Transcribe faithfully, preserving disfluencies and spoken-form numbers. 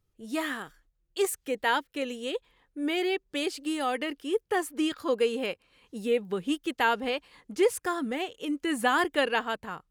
یاہ! اس کتاب کے لیے میرے پیشگی آرڈر کی تصدیق ہو گئی ہے۔ یہ وہی کتاب ہے جس کا میں انتظار کر رہا تھا۔